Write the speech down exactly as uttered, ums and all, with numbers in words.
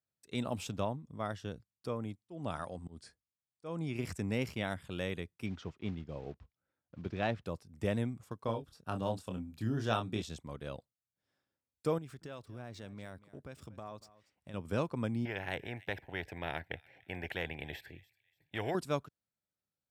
in Amsterdam, waar ze Tony Tonnaar ontmoet. Tony richtte negen jaar geleden Kings of Indigo op. Een bedrijf dat denim verkoopt aan de hand van een duurzaam businessmodel. Tony vertelt hoe hij zijn merk op heeft gebouwd en op welke manieren hij impact probeert te maken in de kledingindustrie. Je hoort welke